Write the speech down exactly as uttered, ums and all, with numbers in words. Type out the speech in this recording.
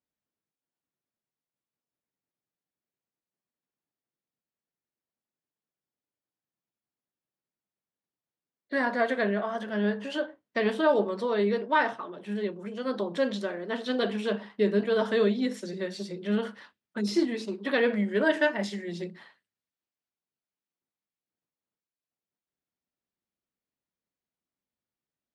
对啊，对啊，就感觉啊，就感觉就是感觉，虽然我们作为一个外行嘛，就是也不是真的懂政治的人，但是真的就是也能觉得很有意思，这些事情就是很戏剧性，就感觉比娱乐圈还戏剧性。